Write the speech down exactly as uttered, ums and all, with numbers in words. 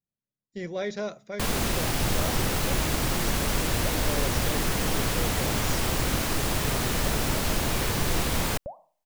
He later focused on